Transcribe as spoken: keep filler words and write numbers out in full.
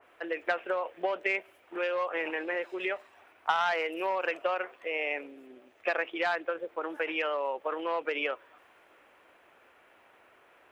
del claustro vote luego en el mes de julio a el nuevo rector eh, que regirá entonces por un periodo, por un nuevo periodo.